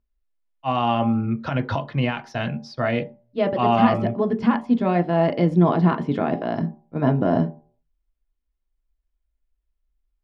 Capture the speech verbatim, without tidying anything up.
um, kind of Cockney accents, right? Yeah, but the taxi, um, well, the taxi driver is not a taxi driver, remember?